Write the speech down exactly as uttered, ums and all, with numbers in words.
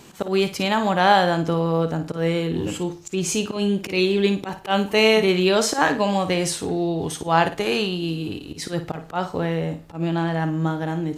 Zoe, estoy enamorada tanto, tanto de su físico increíble, impactante, de diosa, como de su, su arte y, y su desparpajo. Es para mí una de las más grandes.